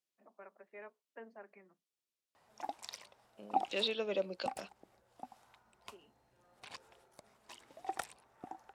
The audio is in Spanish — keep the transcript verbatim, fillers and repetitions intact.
pero, pero prefiero pensar que no. Yo sí lo veré muy capaz. Sí.